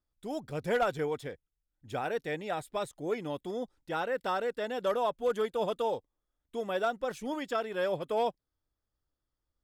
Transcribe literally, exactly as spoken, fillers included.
તું ગધેડા જેવો છે. જ્યારે તેની આસપાસ કોઈ નહોતું ત્યારે તારે તેને દડો આપવો જોઈતો હતો. તું મેદાન પર શું વિચારી રહ્યો હતો?